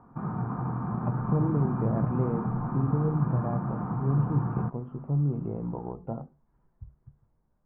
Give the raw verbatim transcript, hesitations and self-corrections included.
Actualmente Arlet vive en Caracas y Enrique con su familia en Bogotá.